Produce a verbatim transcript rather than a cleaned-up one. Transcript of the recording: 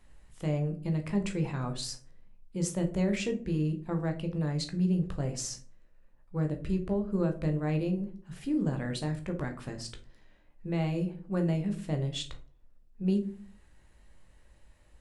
thing in a country house is that there should be a recognized meeting place where the people who have been writing a few letters after breakfast may, when they have finished, meet